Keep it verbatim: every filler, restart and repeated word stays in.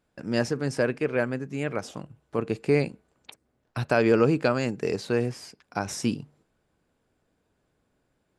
me hace pensar que realmente tiene razón, porque es que hasta biológicamente eso es así.